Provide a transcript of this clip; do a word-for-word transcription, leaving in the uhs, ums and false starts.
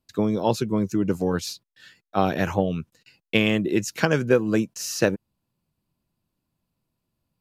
going also going through a divorce uh, at home, and it's kind of the late seventies.